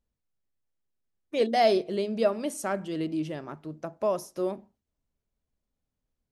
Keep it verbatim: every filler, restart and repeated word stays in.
E lei le invia un messaggio e le dice: Ma tutto a posto?